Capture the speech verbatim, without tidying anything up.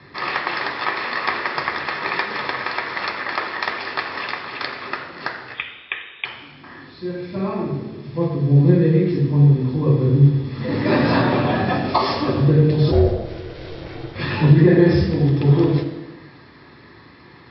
Chère Charles, je crois que mon vrai mérite, c'est de prendre le micro à Paris. On dit merci pour votre propos.